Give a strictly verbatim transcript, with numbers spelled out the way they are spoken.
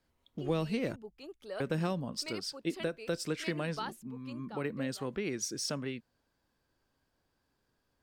Well, here, are the Hell Monsters. It, that, that's literally my, what it may as well be, is, is somebody